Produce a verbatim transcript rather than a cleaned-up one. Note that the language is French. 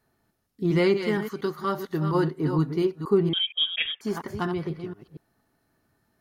Il a été un photographe de mode et beauté connu, artiste américain.